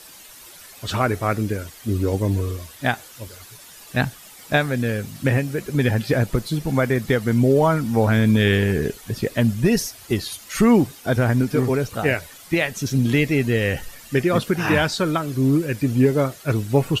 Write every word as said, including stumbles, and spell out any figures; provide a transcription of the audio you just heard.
Og så har det bare den der New Yorker måde at, ja. at være på. Ja. Ja, men, øh, men, han, men han siger, på et tidspunkt var det der ved moren, hvor han øh, siger, and this is true. Altså han er nødt til at understrege. Ja. Det er altid sådan lidt et... Øh, men det er også fordi, ah. det er så langt ude, at det virker... Altså, hvorfor